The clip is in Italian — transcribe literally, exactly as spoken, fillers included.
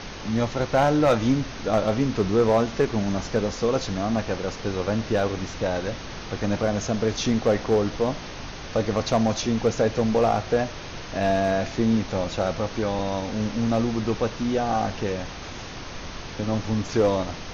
Mio fratello ha vinto, ha vinto due volte con una scheda sola, c'è mia nonna che avrà speso venti euro di schede, perché ne prende sempre cinque al colpo, perché facciamo cinque sei tombolate, è finito, cioè è proprio un, una ludopatia che, che non funziona.